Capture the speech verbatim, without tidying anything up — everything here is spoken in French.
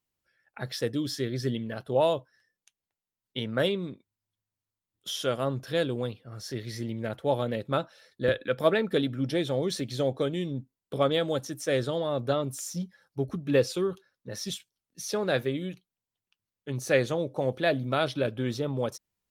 accéder aux séries éliminatoires et même se rendre très loin en séries éliminatoires, honnêtement. Le, le problème que les Blue Jays ont eu, c'est qu'ils ont connu une première moitié de saison en dents de scie, beaucoup de blessures. Mais si, si on avait eu une saison au complet à l'image de la deuxième moitié